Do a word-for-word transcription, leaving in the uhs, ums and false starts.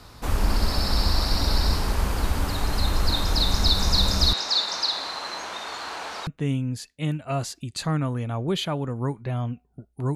Things in us eternally, and I wish I would have wrote down wrote